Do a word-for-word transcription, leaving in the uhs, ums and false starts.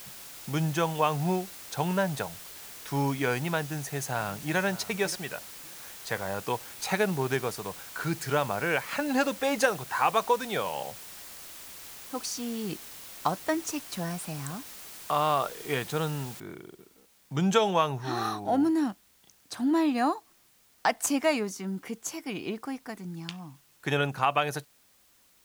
문정왕후 정난정 두 여인이 만든 세상이라는 책이었습니다. 제가요 또 책은 못 읽어서도 그 드라마를 한 회도 빼지 않고 다 봤거든요. 혹시 어떤 책 좋아하세요? 아, 예, 저는 그 문정왕후. 어머나, 정말요? 아, 제가 요즘 그 책을 읽고 있거든요. 그녀는 가방에서